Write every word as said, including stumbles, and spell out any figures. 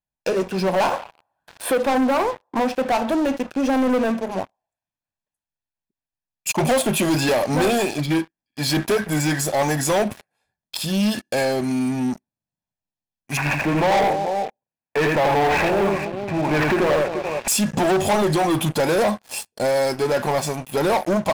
elle est toujours là. Cependant, moi je te pardonne, mais t'es plus jamais le même pour moi. Je comprends ce que tu veux dire, ouais. mais j'ai, j'ai peut-être des ex- un exemple qui, euh, justement, est un mensonge pour rester dans la... Si, pour reprendre l'exemple de tout à l'heure, euh, de la conversation de tout à l'heure, où par